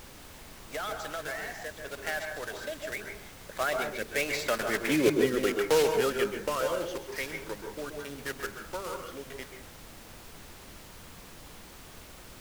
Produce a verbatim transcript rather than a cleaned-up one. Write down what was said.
Yachts and other assets for the past quarter century. The findings are based on a review of nearly twelve million files obtained from fourteen different firms located.